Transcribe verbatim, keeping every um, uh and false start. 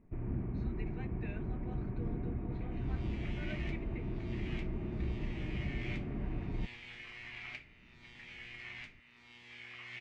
sont des facteurs importants dans vos changements de l'activité.